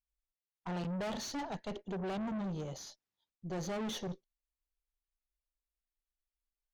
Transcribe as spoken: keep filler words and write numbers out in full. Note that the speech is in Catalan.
A la inversa aquest problema no hi és, deseu i sortida.